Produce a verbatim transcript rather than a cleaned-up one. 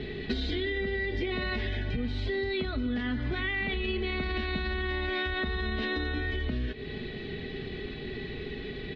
世界不是用来毁灭。